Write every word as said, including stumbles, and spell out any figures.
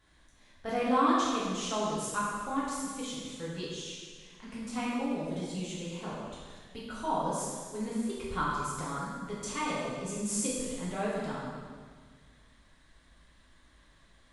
But a large head and shoulders are quite sufficient for a dish and contain all that is usually held, because when the thick part is done, the tail is insipid and overdone.